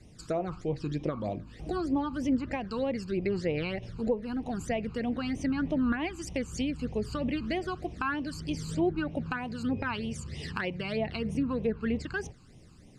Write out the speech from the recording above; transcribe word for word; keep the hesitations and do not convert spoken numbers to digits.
está na força de trabalho. Com os novos indicadores do I B G E, o governo consegue ter um conhecimento mais específico sobre desocupados e subocupados no país. A ideia é desenvolver políticas